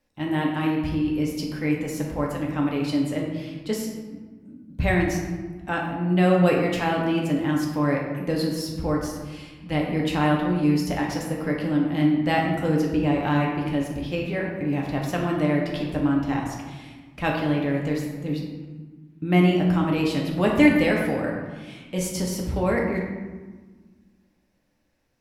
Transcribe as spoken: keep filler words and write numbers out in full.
And that I E P is to create the supports and accommodations, and just parents uh, know what your child needs and ask for it. Those are the supports that your child will use to access the curriculum, and that includes a B I I, because behavior, you have to have someone there to keep them on task. Calculator, there's there's many accommodations. What they're there for is to support your